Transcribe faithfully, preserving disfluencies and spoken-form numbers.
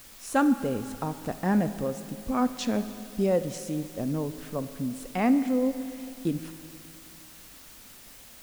Some days after Anato's departure, Pierre received a note from Prince Andrew in